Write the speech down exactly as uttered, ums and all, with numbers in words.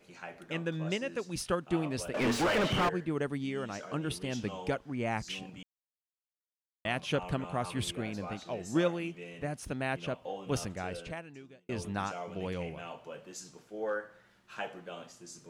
And the minute that we start doing this thing, and we're going to probably do it every year, and I understand the gut reaction. Matchup come across your screen and think, oh, really? That's the matchup? Listen, guys, Chattanooga is not Loyola. But this is before Hyperdunks. This is before